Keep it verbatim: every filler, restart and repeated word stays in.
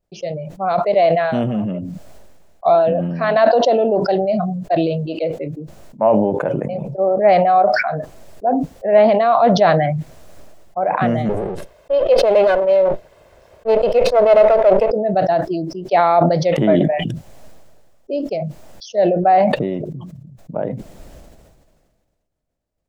है वहाँ पे रहना, और खाना तो चलो लोकल में हम कर लेंगे कैसे भी, वो कर लेंगे, तो रहना और खाना, मतलब रहना और जाना है और आना है। ठीक है चलेगा, मैं ये टिकट्स वगैरह का करके तुम्हें बताती हूँ कि क्या बजट पड़ रहा है। ठीक है चलो बाय। ठीक बाय।